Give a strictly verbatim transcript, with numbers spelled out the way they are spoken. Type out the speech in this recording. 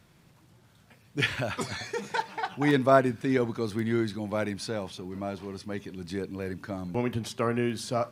We invited Theo because we knew he was going to invite himself, so we might as well just make it legit and let him come. Wilmington Star News